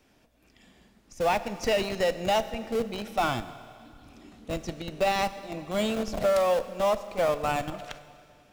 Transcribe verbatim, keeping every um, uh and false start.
So I can tell you that nothing could be finer than to be back in Greensboro, North Carolina,